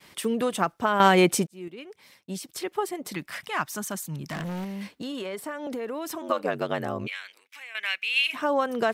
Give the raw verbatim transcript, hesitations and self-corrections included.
중도 좌파의 지지율은 이십칠 퍼센트를 크게 앞서섰습니다. 음. 이 예상대로 선거 결과가 나오면 우파 연합이 하원과